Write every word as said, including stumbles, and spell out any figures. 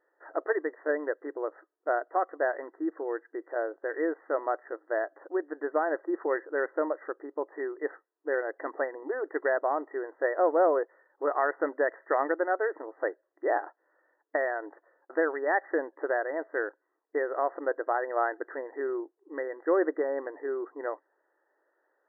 a pretty big thing that people have uh, talked about in Keyforge, because there is so much of that. With the design of Keyforge, there is so much for people to, if they're in a complaining mood, to grab onto and say, oh, well, are some decks stronger than others? And we'll say, yeah. And their reaction to that answer is often the dividing line between who may enjoy the game and who, you know,